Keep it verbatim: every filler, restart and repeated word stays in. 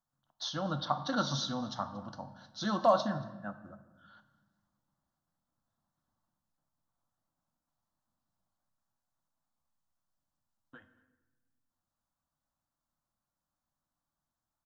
使用的场，这个是使用的场合不同，只有道歉是这样子的。对，